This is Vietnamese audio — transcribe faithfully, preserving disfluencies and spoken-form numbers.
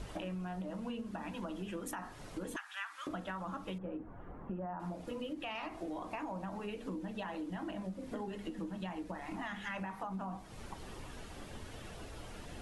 Em để nguyên bản như vậy, chỉ rửa sạch, rửa sạch ráo nước mà cho vào hấp cho chị. Thì một cái miếng cá của cá hồi Na Uy thường nó dày, nếu mà em mua cút đuôi thì thường nó dày khoảng hai ba phân thôi.